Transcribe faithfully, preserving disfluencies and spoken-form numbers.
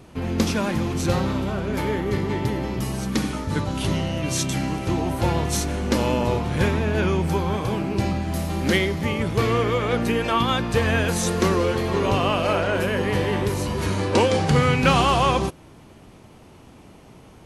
Child's eyes, the keys to the vaults of heaven may be heard in our desperate cries. Open up.